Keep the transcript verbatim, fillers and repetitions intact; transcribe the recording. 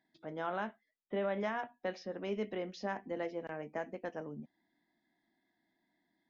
espanyola treballà pel Servei de Premsa de la Generalitat de Catalunya.